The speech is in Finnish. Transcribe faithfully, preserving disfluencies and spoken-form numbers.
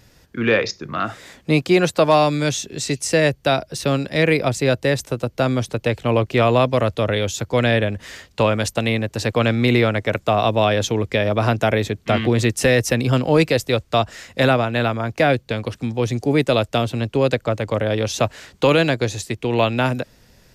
yleistymään. Niin kiinnostavaa on myös sit se, että se on eri asia testata tämmöistä teknologiaa laboratoriossa koneiden toimesta niin, että se kone miljoona kertaa avaa ja sulkee ja vähän tärisyttää, mm. kuin sit se, että sen ihan oikeasti ottaa elävään elämään käyttöön, koska mä voisin kuvitella, että tämä on sellainen tuotekategoria, jossa todennäköisesti tullaan nähdä